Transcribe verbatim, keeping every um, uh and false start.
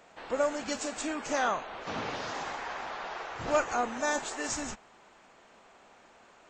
but only gets a two count. What a match this is.